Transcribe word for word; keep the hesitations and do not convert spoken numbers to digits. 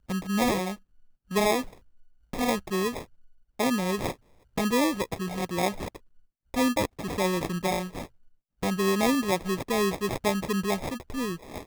and more, verse, characters, honours, and all that he had left, came back to Serazenberg, and the remainder of his days was spent in blessed peace.